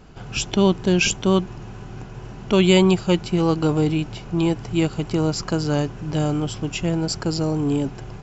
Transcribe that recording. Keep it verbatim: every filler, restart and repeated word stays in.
что ты что то я не хотела говорить нет я хотела сказать да но случайно сказал нет